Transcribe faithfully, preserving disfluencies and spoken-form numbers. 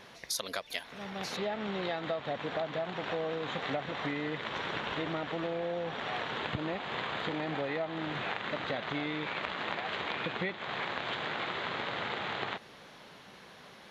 selengkapnya. Selamat siang, Yanto Gadu Pandang, pukul sebelas lebih lima puluh menit. Sungai Mboyong terjadi debit